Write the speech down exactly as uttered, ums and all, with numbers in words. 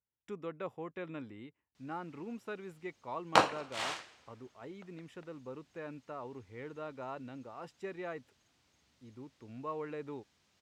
ಇಷ್ಟು ದೊಡ್ಡ ಹೋಟೆಲ್ನಲ್ಲಿ ನಾನ್ ರೂಮ್ ಸರ್ವಿಸ್ಗೆ ಕಾಲ್ ಮಾಡ್ದಾಗ ಅದು ಐದ್ ನಿಮಿಷದಲ್ ಬರುತ್ತೆ ಅಂತ ಅವ್ರು ಹೇಳ್ದಾಗ ನಂಗ್ ಆಶ್ಚರ್ಯ ಆಯ್ತ್. ಇದು ತುಂಬಾ ಒಳ್ಳೇದು!